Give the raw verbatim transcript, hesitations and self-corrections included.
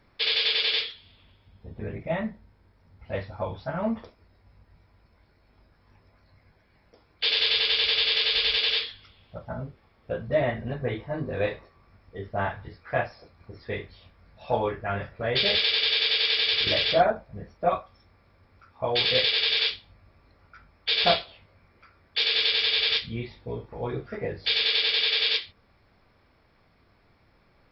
So do it again, plays the whole sound. But then another way you can do it is that just press the switch, hold it down, it plays it, let go and it stops, hold it, touch. Useful for all your triggers.